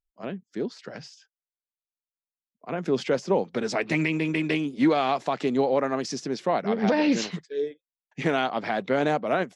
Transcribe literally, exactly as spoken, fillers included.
I don't feel stressed. I don't feel stressed at all. But it's like, ding, ding, ding, ding, ding. You are fucking, your autonomic system is fried. I've had right. fatigue. You know, I've had burnout, but I don't